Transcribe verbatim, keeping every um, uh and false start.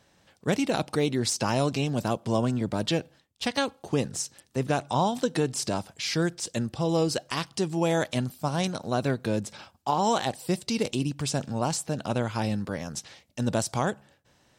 Ready to upgrade your style game without blowing your budget? Check out Quince. They've got all the good stuff, shirts and polos, activewear, and fine leather goods, all at fifty to eighty percent less than other high-end brands. And the best part?